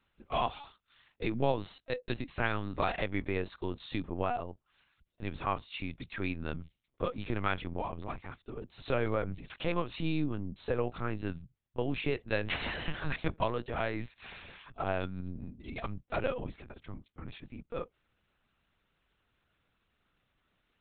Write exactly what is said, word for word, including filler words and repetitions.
oh, it was, as it sounds, like every beer scored super well, and it was hard to choose between them. But you can imagine what I was like afterwards. So um, if I came up to you and said all kinds of bullshit, then I apologise. Um, I'm, I don't always get that drunk, to be honest with you, but